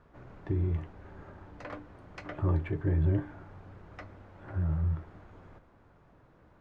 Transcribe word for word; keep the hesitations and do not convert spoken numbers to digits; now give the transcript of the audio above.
the electric razor. Um,